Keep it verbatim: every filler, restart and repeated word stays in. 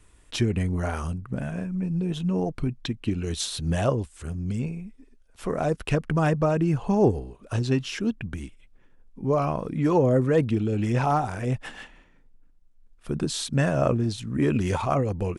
Turning round, I mean, there's no particular smell from me, for I've kept my body whole, as it should be, while you're regularly high. For the smell is really horrible